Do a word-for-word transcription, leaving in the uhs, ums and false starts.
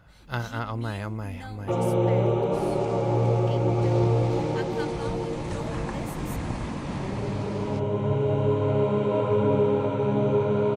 อ่าๆเอาใหม่เอาใหม่เอาใหม่